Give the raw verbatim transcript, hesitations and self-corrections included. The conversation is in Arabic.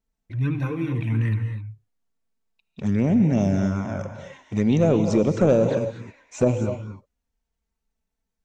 جامدة أوي اليونان. اليونان آه، جميلة وزيارتها سهلة.